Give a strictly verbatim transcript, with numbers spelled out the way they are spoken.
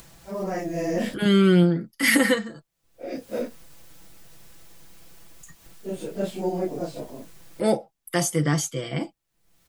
しょうがないね。うん。よし、私ももう一個出しちゃおうかな。お、出して出して。